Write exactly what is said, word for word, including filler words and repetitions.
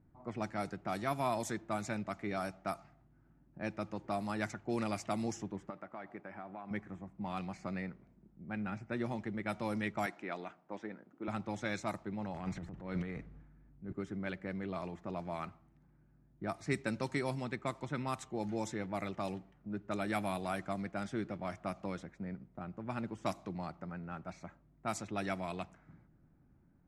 kakkosella käytetään Javaa osittain sen takia, että, että tota, mä en jaksa kuunnella sitä mussutusta, että kaikki tehdään vaan Microsoft-maailmassa, niin mennään sitten johonkin, mikä toimii kaikkialla. Tosin kyllähän tuo C-Sharp mono-ansiosta toimii nykyisin melkein millä alustalla vaan. Ja sitten toki Ohmointi kakkosen matsku on vuosien varrelta ollut nyt tällä Javalla, eikä ole mitään syytä vaihtaa toiseksi, niin tämä nyt on vähän niin kuin sattumaa, että mennään tässä, tässä sillä Javalla.